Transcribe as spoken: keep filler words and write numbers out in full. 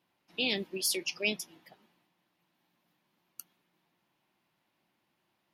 And research grant income.